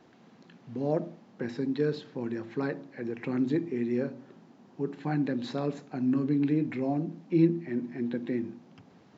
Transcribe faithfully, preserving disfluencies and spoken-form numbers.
Bored passengers for their flight at the transit area would find themselves unknowingly drawn in and entertained.